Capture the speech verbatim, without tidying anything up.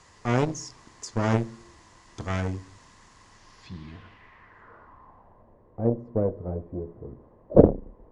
Eins, zwei, drei, vier. Eins, zwei, drei, vier, fünf.